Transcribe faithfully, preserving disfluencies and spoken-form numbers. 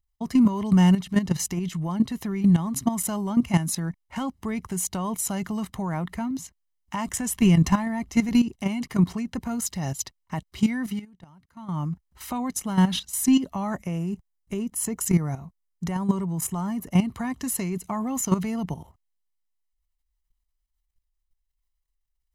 Multimodal management of stage one to three non-small cell lung cancer help break the stalled cycle of poor outcomes? Access the entire activity and complete the post-test at peerview.com forward slash CRA eight sixty. Downloadable slides and practice aids are also available.